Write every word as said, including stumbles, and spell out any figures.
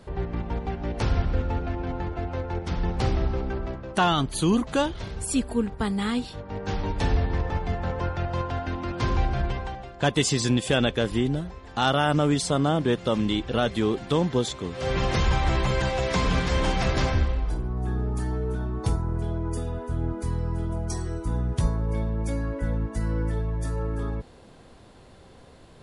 Tantsorika sy kolompanay. Katesizin'ny fianakaviana arahanao isan'andro eto amin'ny radio Don Bosco.